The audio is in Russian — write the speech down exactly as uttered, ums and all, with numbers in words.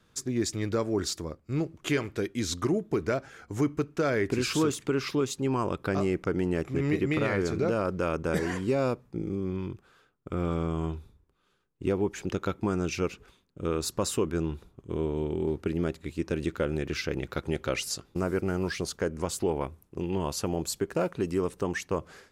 Если есть недовольство, ну, кем-то из группы, да, вы пытаетесь... Пришлось, пришлось немало коней а, поменять на переправе. Меняете, да? Да, да, да. Я, я, в общем-то, как менеджер способен принимать какие-то радикальные решения, как мне кажется. Наверное, нужно сказать два слова ну, о самом спектакле. Дело в том, что